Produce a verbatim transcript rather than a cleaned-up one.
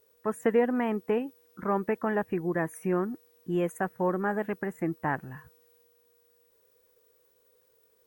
Posteriormente, rompe con la figuración y esa forma de representarla.